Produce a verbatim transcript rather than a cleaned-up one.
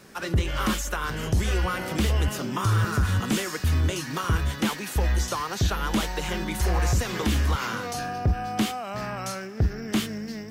Modern day Einstein, realign commitment to mine. American made mine. Now we focused on a shine like the Henry Ford assembly line.